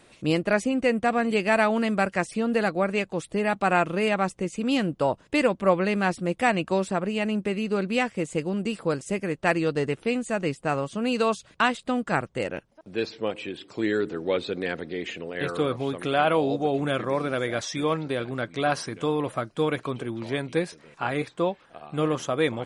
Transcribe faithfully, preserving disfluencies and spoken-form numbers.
mientras intentaban llegar a una embarcación de la Guardia Costera para reabastecimiento, pero problemas mecánicos habrían impedido el viaje, según dijo el secretario de Defensa de Estados Unidos, Ashton Carter. Esto es muy claro, hubo un error de navegación de alguna clase. Todos los factores contribuyentes a esto no lo sabemos.